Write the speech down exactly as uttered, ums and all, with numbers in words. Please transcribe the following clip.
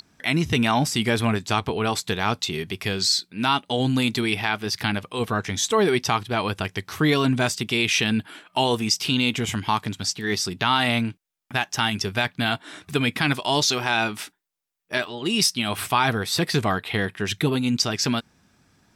Anything else that you guys wanted to talk about? What else stood out to you? Because not only do we have this kind of overarching story that we talked about with like the Creel investigation, all of these teenagers from Hawkins mysteriously dying, that tying to Vecna, but then we kind of also have at least, you know, five or six of our characters going into like some of